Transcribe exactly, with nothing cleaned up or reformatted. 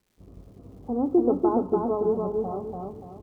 Can I take a bus to Broadway Hotel?